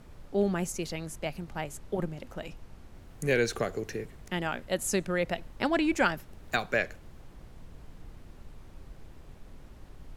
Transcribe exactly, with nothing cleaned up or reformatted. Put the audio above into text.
all my settings back in place automatically. Yeah, it is quite cool tech. I know, it's super epic. And what do you drive? Outback.